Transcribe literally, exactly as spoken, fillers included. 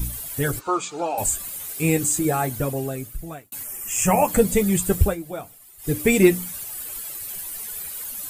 their first loss in N C double A play. Shaw continues to play well. Defeated